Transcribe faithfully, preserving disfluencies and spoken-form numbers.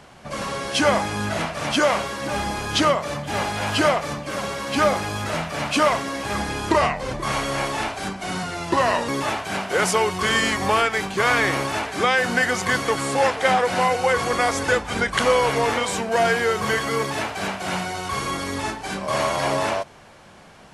Yeah, yeah, yeah, yeah, yeah, yeah, bow, bow. S O D, money, game. Lame niggas get the fuck out of my way when I step in the club on this one right here, nigga. Uh,